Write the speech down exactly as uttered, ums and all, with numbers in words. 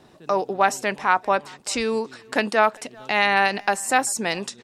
Western Papua to conduct an assessment